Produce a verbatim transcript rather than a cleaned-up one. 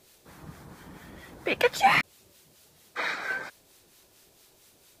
Pikachu!